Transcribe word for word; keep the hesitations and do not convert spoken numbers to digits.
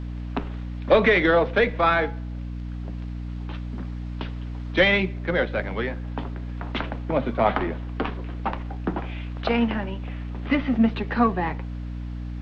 Okay, girls, take five. Janie, come here a second, will you? He wants to talk to you. Jane, honey, this is Mister Kovac.